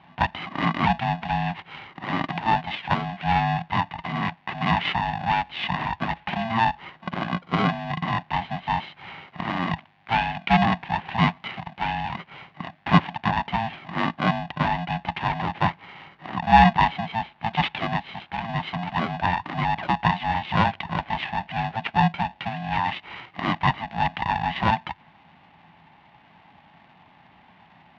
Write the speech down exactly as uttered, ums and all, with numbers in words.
but I do believe that it's very clear that national rights appeal and businesses, they do not reflect the profitability and the turnover. All businesses, they just cannot sustain this in the way back. And hope as a result of this review, which will take two years, that it will be a result.